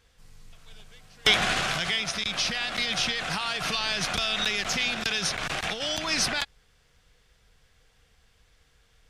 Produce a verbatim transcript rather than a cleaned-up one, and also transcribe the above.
Against the Championship high flyers Burnley, a team that has always managed